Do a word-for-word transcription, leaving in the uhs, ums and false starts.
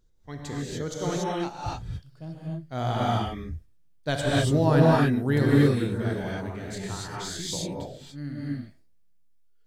Point two. So it's going up. Okay. Um, that's what that's one, one really, really good one against Connor Siebold. Mm-hmm.